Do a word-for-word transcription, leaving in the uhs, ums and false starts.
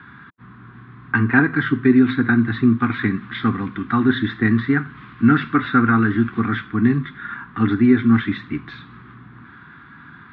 Encara que superi el setanta-cinc per cent sobre el total d'assistència, no es percebrà l'ajut corresponent als dies no assistits.